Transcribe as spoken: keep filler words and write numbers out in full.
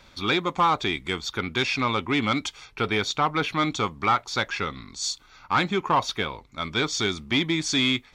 The Labour Party gives conditional agreement to the establishment of black sections. I'm Hugh Crossgill, and this is B B C